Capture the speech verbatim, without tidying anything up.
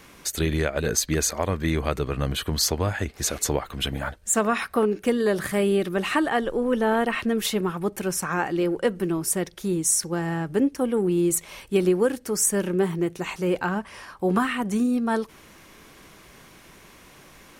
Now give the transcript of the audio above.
استراليا على اس بي اس عربي، وهذا برنامجكم الصباحي. يسعد صباحكم جميعا. صباحكم كل الخير. بالحلقة الأولى رح نمشي مع بطرس عقلي وابنه سركيس وبنته لويز يلي ورثوا سر مهنة الحلاقة، ومع ديما